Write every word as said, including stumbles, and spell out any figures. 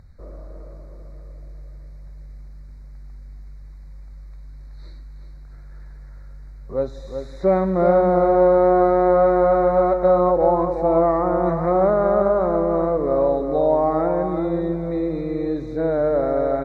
والسماء رفعها ووضع الميزان